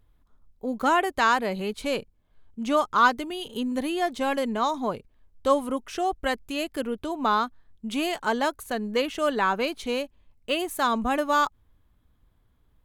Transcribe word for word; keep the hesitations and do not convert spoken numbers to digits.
ઉઘાડતા રહે છે. જો આદમી ઈન્દ્રિયજડ ન હોય, તો વૃક્ષો પ્રત્યેક ઋતુમાં જે અલગ સંદેશો લાવે છે, એ સાંભળવા.